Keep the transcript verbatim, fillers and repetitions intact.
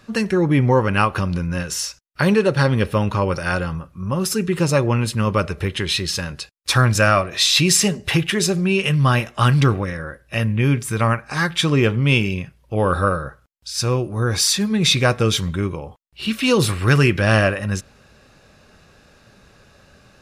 I think there will be more of an outcome than this. I ended up having a phone call with Adam, mostly because I wanted to know about the pictures she sent. Turns out, she sent pictures of me in my underwear and nudes that aren't actually of me or her. So we're assuming she got those from Google. He feels really bad and is